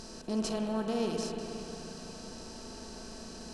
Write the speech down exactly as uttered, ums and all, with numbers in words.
in ten more days.